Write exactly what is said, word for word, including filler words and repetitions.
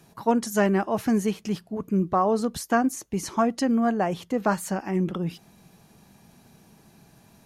Aufgrund seiner offensichtlich guten Bausubstanz bis heute nur leichte Wassereinbrüche.